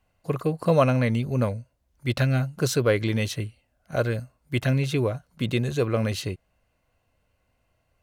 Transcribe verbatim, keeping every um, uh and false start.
नखरखौ खोमानांनायनि उनाव बिथाङा गोसो बायग्लिनायसै आरो बिथांनि जिउआ बिदिनो जोबलांनायसै।